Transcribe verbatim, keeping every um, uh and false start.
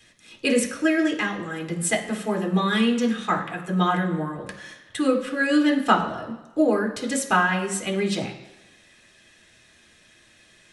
It is clearly outlined and set before the mind and heart of the modern world to approve and follow, or to despise and reject.